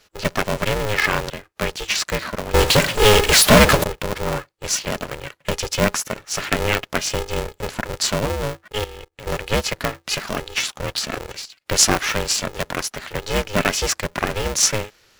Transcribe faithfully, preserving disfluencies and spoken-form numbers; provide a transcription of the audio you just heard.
для того времени жанре поэтической хроники и историко-культурного исследования. Эти тексты сохраняют по сей день информационную и энергетико-психологическую ценность. Писавшиеся для простых людей, для российской провинции,